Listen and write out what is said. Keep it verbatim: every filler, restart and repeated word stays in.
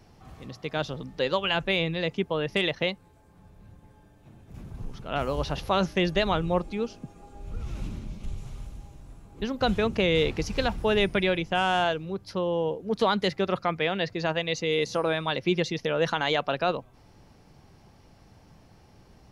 En este caso de doble A P en el equipo de C L G. Buscará luego esas falces de Malmortius. Es un campeón que, que sí que las puede priorizar mucho, mucho antes que otros campeones que se hacen ese sorbo de maleficios y se lo dejan ahí aparcado.